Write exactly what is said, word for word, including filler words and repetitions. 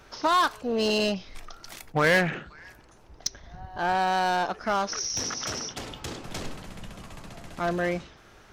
Fuck me. Where? Uh, across Armory.